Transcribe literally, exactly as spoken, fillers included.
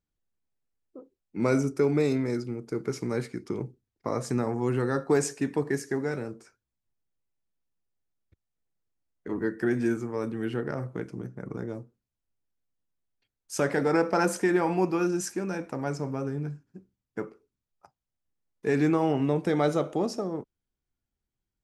Mas o teu main mesmo, o teu personagem que tu fala assim, não, vou jogar com esse aqui porque esse aqui eu garanto. Eu acredito, o Vladimir jogava com ele também, era legal. Só que agora parece que ele ó, mudou as skills, né? Ele tá mais roubado ainda. Eu- Ele não, não tem mais a poça?